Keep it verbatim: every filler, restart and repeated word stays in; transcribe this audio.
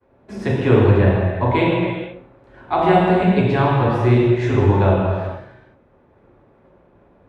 Secure हो जाए। Okay, अब जानते हैं एग्जाम कब से शुरू होगा।